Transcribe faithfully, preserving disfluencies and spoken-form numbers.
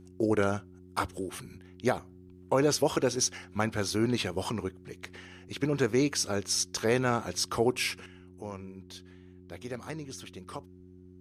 oder abrufen. Ja, Oilers Woche, das ist mein persönlicher Wochenrückblick. Ich bin unterwegs als Trainer, als Coach und da geht einem einiges durch den Kopf.